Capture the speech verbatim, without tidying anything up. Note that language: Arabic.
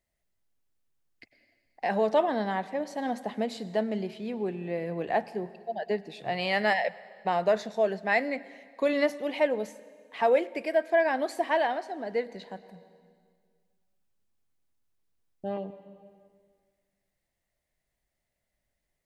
هو طبعًا أنا عارفاه، بس أنا ما استحملش الدم اللي فيه وال والقتل وكده ما قدرتش، يعني أنا ما اقدرش خالص، مع إن كل الناس تقول حلو، بس حاولت كده أتفرج على نُص حلقة مثلًا ما قدرتش حتى. آه.